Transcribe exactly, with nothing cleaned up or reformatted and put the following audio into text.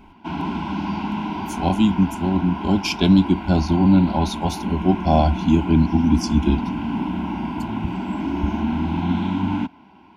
Vorwiegend wurden deutschstämmige Personen aus Osteuropa hierin umgesiedelt.